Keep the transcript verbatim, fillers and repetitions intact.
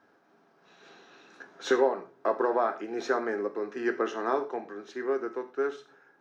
Segon, aprovar inicialment la plantilla personal comprensiva de totes